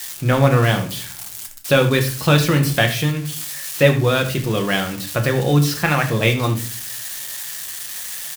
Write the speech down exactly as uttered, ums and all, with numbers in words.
no one around. So with closer inspection, there were people around, but they were all just kind of like laying on